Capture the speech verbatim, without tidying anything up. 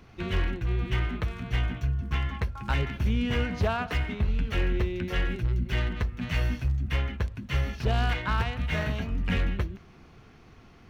I feel just feel it. Just I thank you.